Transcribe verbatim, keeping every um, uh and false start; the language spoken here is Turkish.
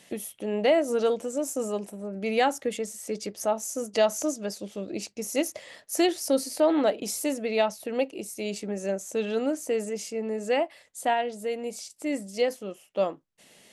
üstünde zırıltısı sızıltılı bir yaz köşesi seçip sassız, cazsız ve susuz, içkisiz, sırf sosisonla işsiz bir yaz sürmek isteyişimizin sırrını sezişinize serzenişsizce sustum.